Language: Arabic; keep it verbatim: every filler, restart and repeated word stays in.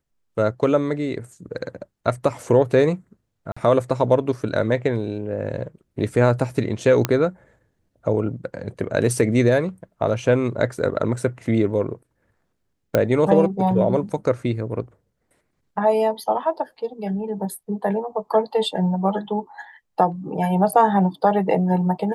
فكل ما اجي ف- افتح فروع تاني، احاول افتحها برضو في الاماكن ال- اللي فيها تحت الانشاء وكده، او ال- تبقى لسه جديده يعني، علشان اكسب ابقى المكسب كبير برضو. فدي نقطه برضو طيب كنت عمال يعني بفكر فيها برضو. هي بصراحة تفكير جميل، بس انت ليه ما فكرتش ان برضو، طب يعني مثلا هنفترض ان المكان